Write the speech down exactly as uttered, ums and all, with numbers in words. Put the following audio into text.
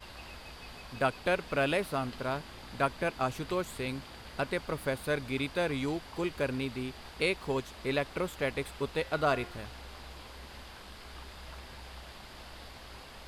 Doctor ਪ੍ਰਲਯ ਸਾਂਤਰਾ, doctor Ashutosh Singh ਅਤੇ professor Giridhar you Kulkarni ਦੀ ਇਹ ਖੋਜ ਇਲੈਕਟ੍ਰੋਸਟੈਟਿਕਸ ਉੱਤੇ ਅਧਾਰਿਤ ਹੈ।